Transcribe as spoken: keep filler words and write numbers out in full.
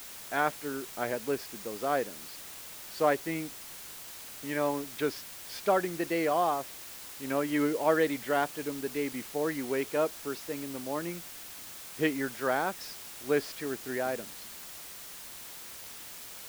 after I had listed those items. So I think, you know, just starting the day off, you know, you already drafted them the day before. You wake up first thing in the morning, hit your drafts, list two or three items.